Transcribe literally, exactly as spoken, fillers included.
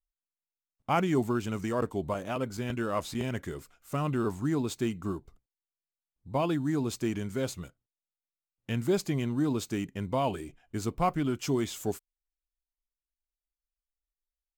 Audio version of the article by Alexander Ovsyannikov, founder of Real Estate Group. Bali Real Estate Investment. Investing in real estate in Bali is a popular choice for